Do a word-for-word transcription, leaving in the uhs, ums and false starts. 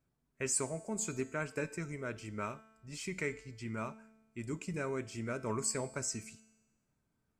Elle se rencontre sur des plages d'Hateruma-jima, d'Ishigaki-jima et d'Okinawa-jima dans l'océan Pacifique.